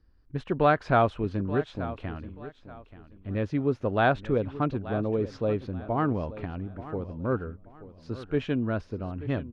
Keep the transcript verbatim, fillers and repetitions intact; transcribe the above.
Mister Black's house was in Richland County, and as he was the last who had hunted runaway slaves in Barnwell County before the murder, suspicion rested on him.